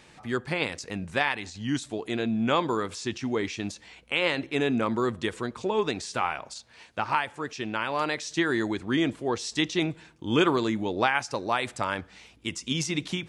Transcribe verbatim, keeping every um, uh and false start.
your pants, and that is useful in a number of situations and in a number of different clothing styles. The high-friction nylon exterior with reinforced stitching literally will last a lifetime. It's easy to keep